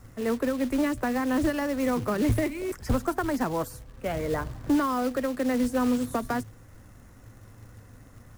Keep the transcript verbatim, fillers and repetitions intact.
Eu creo que tiña hasta ganas ela de vir ao cole. Se vos costa máis a vos que a ela? No, eu creo que necesitamos os papás.